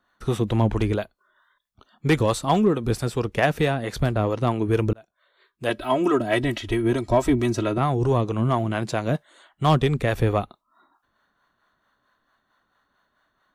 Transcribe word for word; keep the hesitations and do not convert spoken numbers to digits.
சுத்தமாக பிடிக்கல. பிகாஸ் அவங்களோட பிஸ்னஸ் ஒரு கேஃபேயாக எக்ஸ்பேண்ட் ஆகிறது அவங்க விரும்பலை. தட் அவங்களோட ஐடென்டிட்டி வெறும் காஃபி பீன்ஸில் தான் உருவாகணும்னு அவங்க நினச்சாங்க, நாட் இன் கேஃபேவா.